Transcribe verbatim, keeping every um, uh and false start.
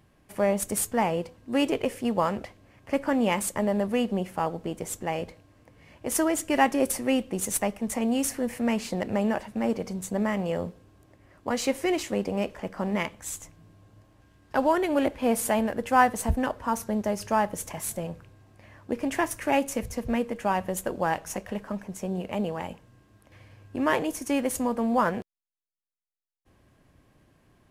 software is displayed. Read it if you want, click on yes, and then the README file will be displayed. It's always a good idea to read these as they contain useful information that may not have made it into the manual. Once you've finished reading it, click on next. A warning will appear saying that the drivers have not passed Windows drivers testing. We can trust Creative to have made the drivers that work, so click on continue anyway. You might need to do this more than once.